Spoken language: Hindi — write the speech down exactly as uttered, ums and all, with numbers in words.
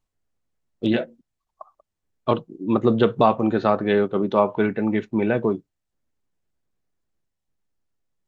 या और मतलब जब आप उनके साथ गए हो कभी, तो आपको रिटर्न गिफ्ट मिला है कोई?